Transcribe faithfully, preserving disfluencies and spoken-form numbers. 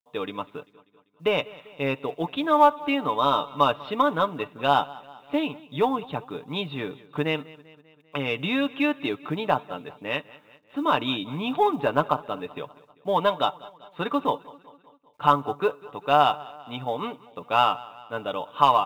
っております。で、えーと、沖縄っていうのは、まあ、島なんですが、せんよんひゃくにじゅうきゅうねん、えー、琉球っていう国だったんですね。つまり、日本じゃなかったんですよ。もうなんか、それこそ、韓国とか、日本とか、なんだろう、ハワ